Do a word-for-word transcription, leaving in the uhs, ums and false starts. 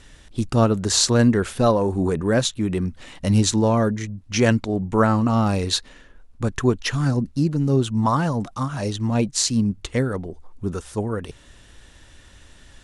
He thought of the slender fellow who had rescued him and his large, gentle brown eyes, but to a child even those mild eyes might seem terrible with authority.